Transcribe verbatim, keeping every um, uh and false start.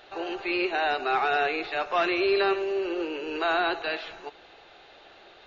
لكم فيها معايش قليلا ما تشكرون.